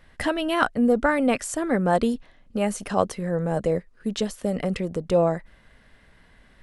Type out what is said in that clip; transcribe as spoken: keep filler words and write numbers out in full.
"Coming out in the barn next summer, Muddy," Nancy called to her mother, who just then entered the door.